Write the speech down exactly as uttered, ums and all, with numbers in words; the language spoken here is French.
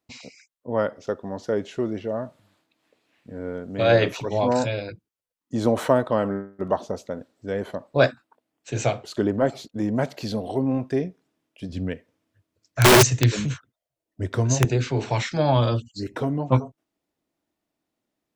Ouais, ça commençait à être chaud déjà. Euh, mais Ouais, euh, et puis bon, franchement, après, ils ont faim quand même, le Barça cette année. Ils avaient faim. ouais, c'est ça. Parce que les matchs, les matchs qu'ils ont remontés, tu dis, mais, Ah ouais, c'était fou. mais comment? C'était fou. Franchement, euh, Mais comment?